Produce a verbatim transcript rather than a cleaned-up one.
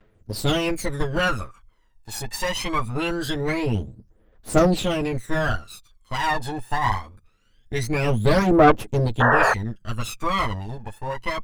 the science of the weather, the succession of winds and rain, sunshine and frost, clouds and fog, is now very much in the condition of astronomy before Capricorn.